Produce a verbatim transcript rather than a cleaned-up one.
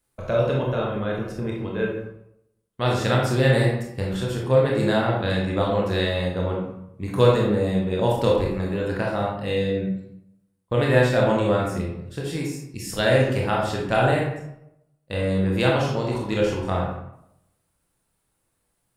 פתרתם אותם, עם מה הייתם צריכים להתמודד? מה, זו שאלה מצוינת, כי אני חושב שכל מדינה, ודיברנו על זה גם מקודם באוף טופיק, נגדיר את זה ככה, כל מדינה יש לה המון ניואנסים. אני חושב שישראל כהאב של טלנט, מביאה משהו מאוד ייחודי לשולחן.